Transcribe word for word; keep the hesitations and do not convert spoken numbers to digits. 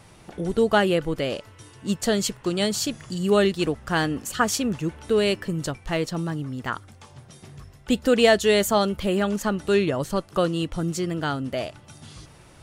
오 도가 예보돼 이천십구 년 십이월 기록한 사십육 도에 근접할 전망입니다. 빅토리아주에선 대형 산불 여섯 건이 번지는 가운데